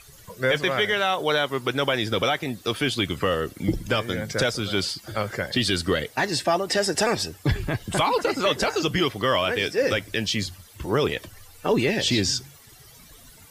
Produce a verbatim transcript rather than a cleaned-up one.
That's if they right. figure it out, whatever, but nobody needs to know. But I can officially confirm nothing. Tessa's just, okay. she's just great. I just followed Tessa Thompson. Follow Tessa. Oh, Tessa's a beautiful girl. I think. Like, and she's brilliant. Oh, yeah. She is